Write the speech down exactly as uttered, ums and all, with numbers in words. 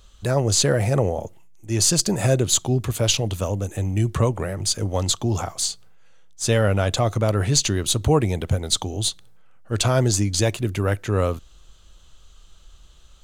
Down with Sarah Hannawald, the assistant head of school professional development and new programs at One Schoolhouse. Sarah and I talk about her history of supporting independent schools, her time as the executive director of